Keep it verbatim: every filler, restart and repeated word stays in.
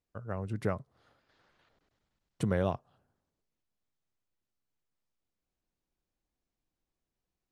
然后就这样就没了。